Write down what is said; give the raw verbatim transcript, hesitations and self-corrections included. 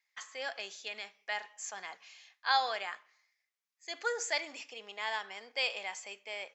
Aseo e higiene personal. Ahora, ¿se puede usar indiscriminadamente el aceite